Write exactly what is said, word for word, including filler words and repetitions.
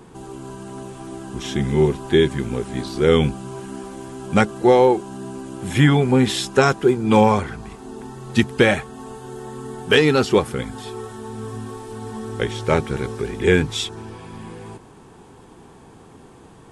O senhor teve uma visão na qual viu uma estátua enorme, de pé, bem na sua frente. A estátua era brilhante